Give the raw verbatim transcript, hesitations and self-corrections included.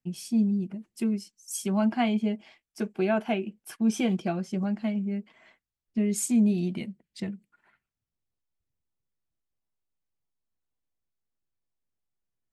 挺细腻的，就喜喜欢看一些就不要太粗线条，喜欢看一些就是细腻一点的这种。